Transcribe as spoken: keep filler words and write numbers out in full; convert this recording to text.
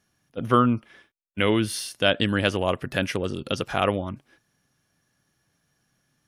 that Vern knows that Imri has a lot of potential as a, as a Padawan.